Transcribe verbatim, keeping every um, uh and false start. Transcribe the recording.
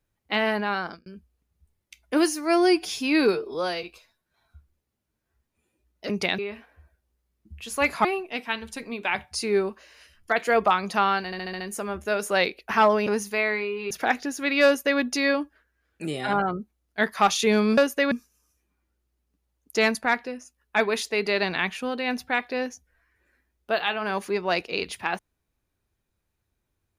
And um, it was really cute. Like, and dancing. Just like it kind of took me back to retro Bangtan and, and, and some of those like Halloween. It was very practice videos they would do. Yeah. Um, or costume videos they would dance practice. I wish they did an actual dance practice, but I don't know if we've like aged past.